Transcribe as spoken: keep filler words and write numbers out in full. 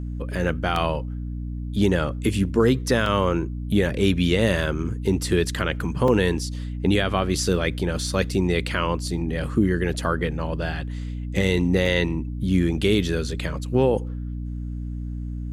and about, you know, if you break down, you know, A B M into its kind of components, and you have obviously like, you know, selecting the accounts and, you know, who you're going to target and all that, and then you engage those accounts. Well,